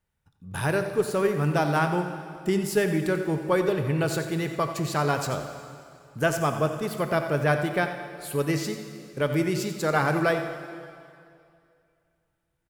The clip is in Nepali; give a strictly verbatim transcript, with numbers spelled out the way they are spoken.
भारतको सबैभन्दा लामो तिन सय मिटरको पैदल हिँड्न सकिने पक्षीशाला छ, जसमा बत्तीसवटा प्रजातिका स्वदेशी र विदेशी चराहरूलाई